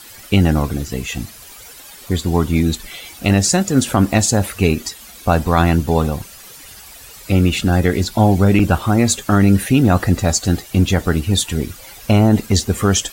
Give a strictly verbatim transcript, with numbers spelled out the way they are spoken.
in an organization. Here's the word used in a sentence from S F Gate by Brian Boyle. Amy Schneider is already the highest earning female contestant in Jeopardy history and is the first